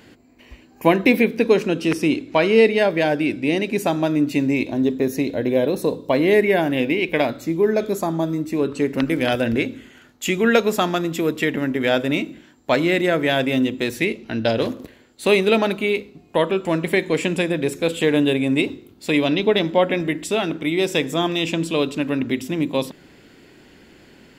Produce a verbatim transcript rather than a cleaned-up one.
Twenty fifth question వచ్చేసి పయేరియా వ్యాధి దేనికి సంబంధించింది అని చెప్పేసి అడిగారు. సో పయేరియా అనేది ఇక్కడ చిగుళ్లకు సంబంధించి వచ్చేటువంటి వ్యాధి అండి. చిగుళ్లకు సంబంధించి వచ్చేటువంటి వ్యాధిని పయేరియా వ్యాధి అని చెప్పేసి అంటారు. సో ఇందులో మనకి టోటల్ ట్వంటీ ఫైవ్ క్వశ్చన్స్ అయితే డిస్కస్ చేయడం జరిగింది. సో ఇవన్నీ కూడా ఇంపార్టెంట్ బిట్స్ అండ్ ప్రీవియస్ ఎగ్జామినేషన్స్లో వచ్చినటువంటి బిట్స్ని మీకోసం